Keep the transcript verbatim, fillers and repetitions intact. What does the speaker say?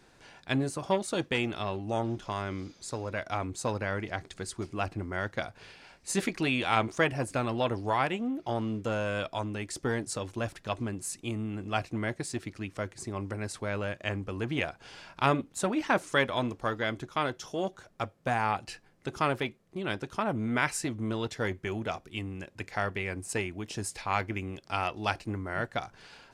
And there's also been a long time solidar- um, solidarity activist with Latin America. Specifically, um, Fred has done a lot of writing on the on the experience of left governments in Latin America, specifically focusing on Venezuela and Bolivia. Um, so we have Fred on the program to kind of talk about the kind of, you know, the kind of massive military buildup in the Caribbean Sea, which is targeting uh, Latin America.